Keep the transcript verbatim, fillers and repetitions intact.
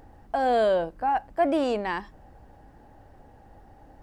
เออก็ก็ดีนะ